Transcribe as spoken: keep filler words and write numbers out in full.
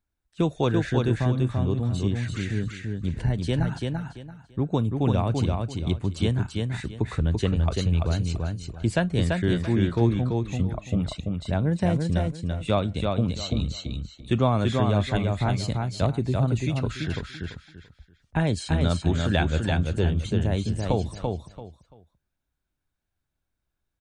又或者是对方对很多东西是不是你不太接纳？如果你不了解也不接纳，是不可能建立好亲密关系。第三点是注意沟通，寻找共情。两个人在一起呢，需要一点共情。最重要的是要善于发现，了解对方的需求是什么。爱情呢，不是两个两个的人拼在一起凑合。